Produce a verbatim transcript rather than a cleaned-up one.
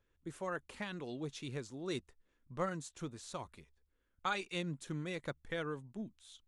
before a candle which he has lit burns through the socket. I am to make a pair of boots.